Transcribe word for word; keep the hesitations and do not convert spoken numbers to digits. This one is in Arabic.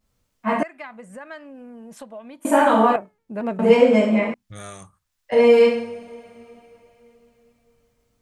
هترجع بالزمن سبعمية سنة ورا ده مبدئيا يعني. اه. إيه